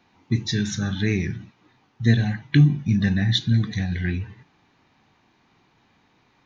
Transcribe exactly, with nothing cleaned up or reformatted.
Pictures are rare; there are two in the National Gallery.